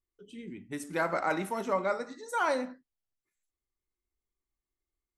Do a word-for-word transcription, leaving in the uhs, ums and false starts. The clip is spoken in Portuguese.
Eu tive. Respirava. Ali foi uma jogada de design.